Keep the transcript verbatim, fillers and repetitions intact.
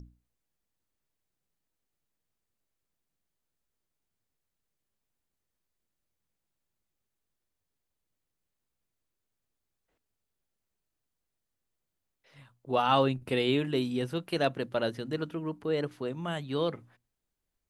Wow, increíble. Y eso que la preparación del otro grupo era- fue mayor.